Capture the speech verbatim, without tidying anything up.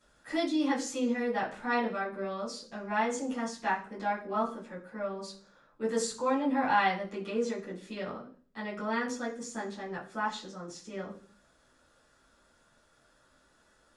Could ye have seen her, that pride of our girls, arise and cast back the dark wealth of her curls, with a scorn in her eye that the gazer could feel, and a glance like the sunshine that flashes on steel?